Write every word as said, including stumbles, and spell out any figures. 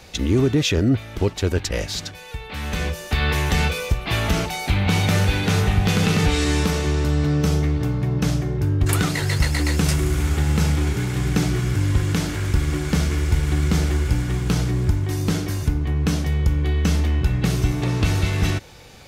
New edition put to the test.